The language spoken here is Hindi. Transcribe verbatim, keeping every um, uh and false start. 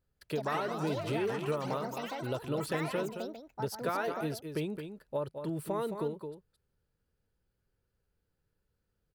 के बाद वे jail drama Lucknow central, the sky is pink और तूफान को